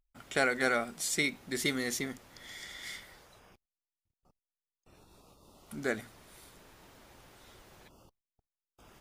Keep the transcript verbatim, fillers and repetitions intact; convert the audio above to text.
Claro, claro. Sí, decime, decime. Dale.